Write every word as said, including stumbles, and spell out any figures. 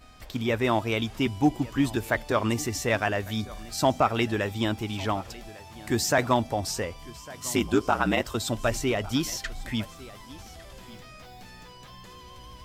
qu'il y avait en réalité beaucoup plus de facteurs nécessaires à la vie, sans parler de la vie intelligente, que Sagan pensait. Ces deux paramètres sont passés à dix, puis